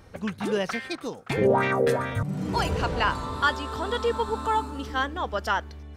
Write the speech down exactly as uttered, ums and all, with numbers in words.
গুলটি লৈ আছে সেইটো ঐ খাপলা আজি খণ্ডটি উপভোগ কৰক নিশা ন বজাত।